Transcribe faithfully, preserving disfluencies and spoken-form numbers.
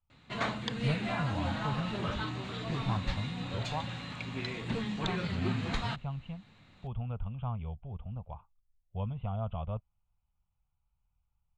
沿上往后山对上藤和瓜，藤相牵，不同的藤上有不同的瓜。我们想要找到